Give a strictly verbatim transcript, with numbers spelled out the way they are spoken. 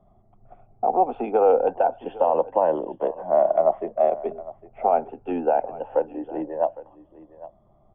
Well, obviously you've got to adapt your style of play a little bit, uh, and I think they have been trying to do that in the friendlies leading up.